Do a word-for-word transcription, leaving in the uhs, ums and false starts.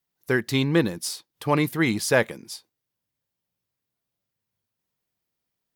thirteen minutes, twenty-three seconds.